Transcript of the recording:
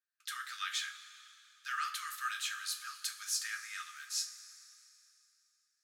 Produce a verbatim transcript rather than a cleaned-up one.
to our collection. Their outdoor furniture is built to withstand the elements.